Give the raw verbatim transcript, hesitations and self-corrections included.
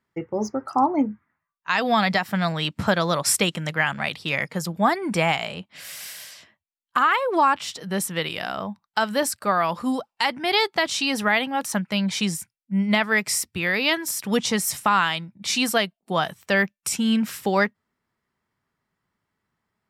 Staples were calling. I want to definitely put a little stake in the ground right here because one day I watched this video of this girl who admitted that she is writing about something she's never experienced, which is fine. She's like, what, thirteen, fourteen?